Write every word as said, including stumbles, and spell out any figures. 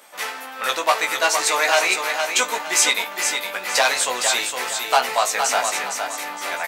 Menutup aktivitas di sore hari cukup di sini, mencari solusi tanpa sensasi.